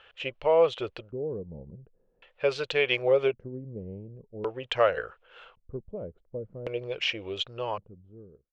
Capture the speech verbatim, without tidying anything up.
She paused at the door a moment, hesitating whether to remain or retire, perplexed by finding that she was not observed.